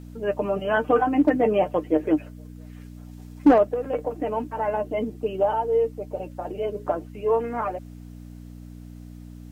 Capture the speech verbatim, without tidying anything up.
de comunidad, solamente de mi asociación. Nosotros le cosemos para las entidades, Secretaría de Educación, a